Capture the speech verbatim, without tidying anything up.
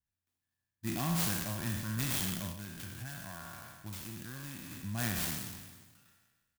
The onset of information of the Japan arc was in early Meiji.